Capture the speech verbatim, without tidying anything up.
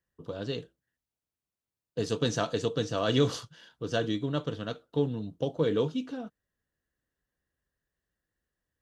lo puede hacer. Eso pensaba, eso pensaba yo. O sea, yo digo, una persona con un poco de lógica.